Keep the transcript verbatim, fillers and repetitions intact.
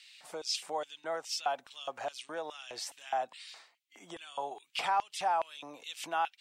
office for the Northside Club has realized that, you know, kowtowing, if not